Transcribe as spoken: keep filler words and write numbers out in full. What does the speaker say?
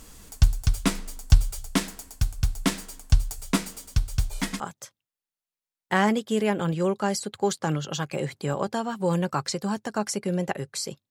Äänikirjan on julkaissut kustannusosakeyhtiö Otava vuonna kaksituhattakaksikymmentäyksi.